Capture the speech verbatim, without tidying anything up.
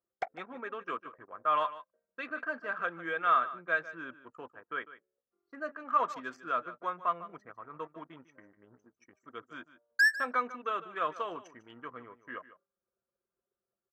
年后没多久就可以玩到了。这一颗看起来很圆啊，应该是不错才对。现在更好奇的是啊，这官方目前好像都固定取名字取四个字，像刚出的独角兽取名就很有趣哦。